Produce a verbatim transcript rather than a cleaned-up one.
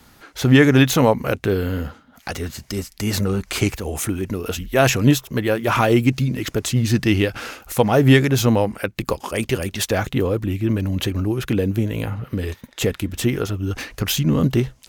så virker det lidt som om, at øh, ej, det, det, det er sådan noget kægt overflødigt noget. Altså, jeg er journalist, men jeg, jeg har ikke din ekspertise i det her. For mig virker det som om, at det går rigtig, rigtig stærkt i øjeblikket med nogle teknologiske landvindinger, med ChatGPT og så videre. Kan du sige noget om det?